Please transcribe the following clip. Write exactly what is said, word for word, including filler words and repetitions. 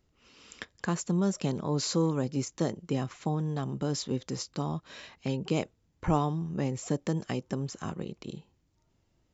customers can also register their phone numbers with the store and get prompted when certain items are ready